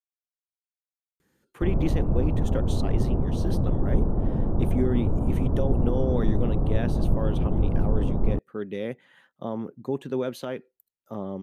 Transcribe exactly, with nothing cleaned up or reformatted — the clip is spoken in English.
Pretty decent way to start sizing your system, right? If you're if you don't know or you're gonna guess as far as how many hours you get per day, um, go to the website, um,